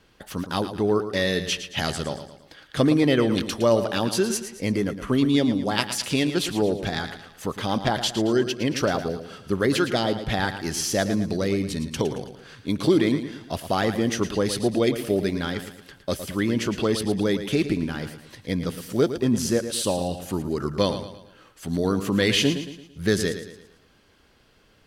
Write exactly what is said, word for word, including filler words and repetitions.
from Outdoor Edge has it all. Coming in at only twelve ounces and in a premium wax canvas roll pack for compact storage and travel, the Razor Guide pack is seven blades in total, including a five inch replaceable blade folding knife, a three inch replaceable blade caping knife, and the flip and zip saw for wood or bone. For more information, visit